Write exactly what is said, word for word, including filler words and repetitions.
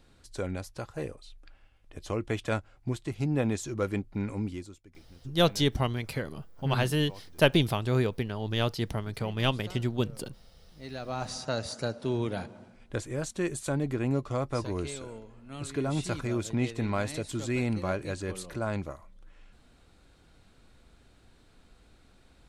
Zöllners Zachäus. Der Zollpächter musste Hindernisse überwinden, um Jesus begegnen zu können. 要接 primary care 嘛，我们还是在病房就会有病人，我们要接 primary care， 我们要每天去问诊。Das erste ist seine geringe Körpergröße. Es gelang Zachäus nicht, den Meister zu sehen, weil er selbst klein war.